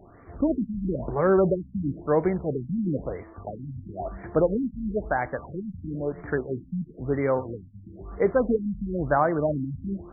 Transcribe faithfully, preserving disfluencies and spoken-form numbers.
Cool to see a blur of that strobing for the video place, but at least the fact that H D M I create a video. It's like the value without a